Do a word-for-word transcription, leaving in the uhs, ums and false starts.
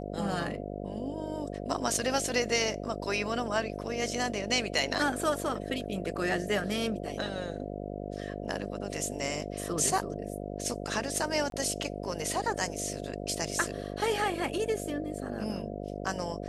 はい。うーん。まあまあ、それはそれで、まあ、こういうものもある、こういう味なんだよね、みたいな。あ、そうそう、フィリピンってこういう味だよね、みたいな。うん。なるほどですね。そうです、さ、そうです。そっか、春雨私結構ね、サラダにする、したりあ、する。はいはいはい、いいですよね、サラダ。うん。あの、